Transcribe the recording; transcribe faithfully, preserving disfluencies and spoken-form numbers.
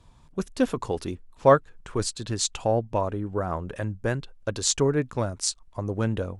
With difficulty, Clark twisted his tall body round and bent a distorted glance on the window.